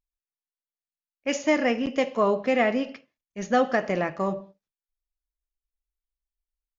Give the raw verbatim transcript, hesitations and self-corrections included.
Ezer egiteko aukerarik ez daukatelako.